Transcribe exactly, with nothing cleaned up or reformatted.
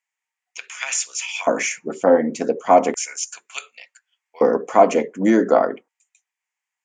The press was harsh, referring to the projects as Kaputnik, or Project Rearguard.